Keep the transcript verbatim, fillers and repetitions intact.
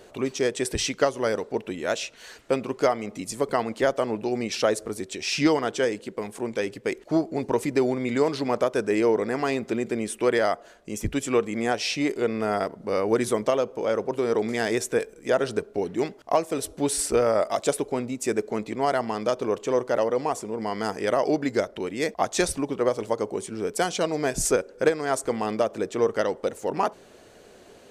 ceea ce este și cazul la aeroportul Iași, pentru că amintiți-vă că am încheiat anul două mii șaisprezece și eu în acea echipă, în fruntea echipei, cu un profit de un milion jumătate de euro, nemai întâlnit în istoria instituțiilor din Iași și în uh, orizontală, aeroportul în România este iarăși de podium. Altfel spus, uh, această condiție de continuare a mandatelor celor care au rămas în urma mea era obligatorie. Acest lucru trebuia să-l facă Consiliul Județean și anume să reînnoiască mandatele celor care au performat.